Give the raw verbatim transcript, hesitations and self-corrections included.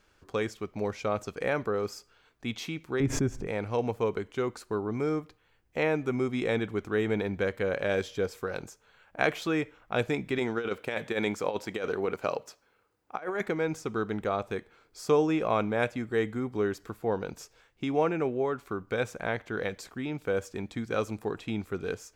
Replaced with more shots of Ambrose, the cheap racist and homophobic jokes were removed, and the movie ended with Raymond and Becca as just friends. Actually, I think getting rid of Kat Dennings altogether would have helped. I recommend Suburban Gothic solely on Matthew Gray Gubler's performance. He won an award for Best Actor at Screamfest in two thousand fourteen for this,